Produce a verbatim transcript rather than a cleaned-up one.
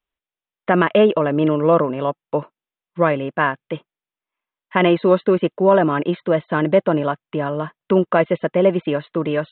Tämä ei ole minun loruni loppu, Riley päätti. Hän ei suostuisi kuolemaan istuessaan betonilattialla tunkkaisessa televisiostudiossa